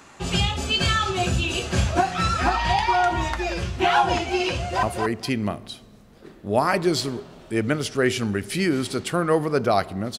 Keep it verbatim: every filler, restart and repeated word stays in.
For eighteen months. Why does the administration refuse to turn over the documents